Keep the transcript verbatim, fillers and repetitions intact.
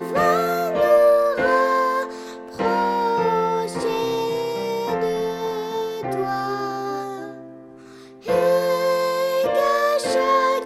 va nous rapprocher de toi. Et qu'à chaque